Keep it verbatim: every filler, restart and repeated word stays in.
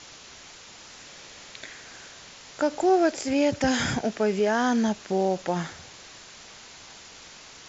какого цвета у павиана попа